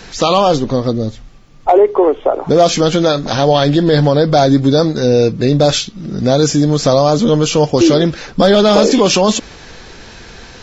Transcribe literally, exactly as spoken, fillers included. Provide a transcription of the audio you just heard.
سلام عرض می‌کنم خدمتتون. علیکم السلام. ببخشید من چون هماهنگی مهمانای بعدی بودم به این بخش نرسیدیم و سلام عرض می‌کنم به شما. خوشحالیم. من یادم هستی با شما